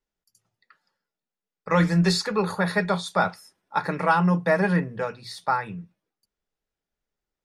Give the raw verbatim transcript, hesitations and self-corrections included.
Roedd yn ddisgybl chweched dosbarth ac yn rhan o Bererindod i Sbaen.